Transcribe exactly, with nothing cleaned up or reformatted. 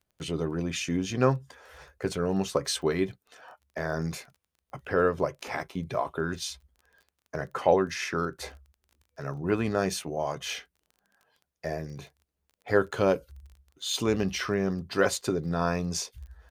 Those are the really shoes, you know, because they're almost like suede, and a pair of like khaki Dockers, and a collared shirt, and a really nice watch, and haircut, slim and trim, dressed to the nines.